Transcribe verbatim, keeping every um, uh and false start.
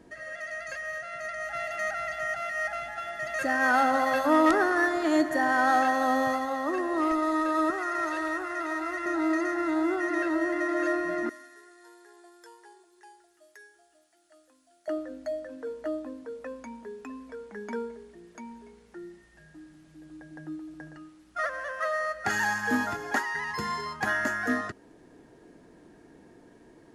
เจ้าเจ้า